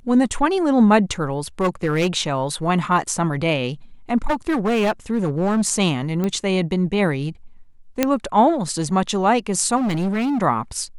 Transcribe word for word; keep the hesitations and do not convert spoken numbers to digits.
When the twenty little mud turtles broke their eggshells one hot summer day and poked their way up through the warm sand in which they had been buried, they looked almost as much alike as so many raindrops.